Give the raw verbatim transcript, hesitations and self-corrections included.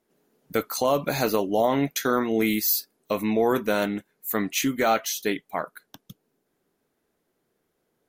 The club has a long-term lease of more than from Chugach State Park.